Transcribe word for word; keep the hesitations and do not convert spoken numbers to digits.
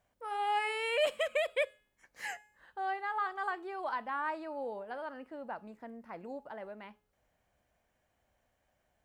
เฮ้ยเฮ้ยน่ารักน่ารักอยู่อ่ะได้อยู่แล้วตอนนั้นคือแบบมีคนถ่ายรูปอะไรไว้ไหม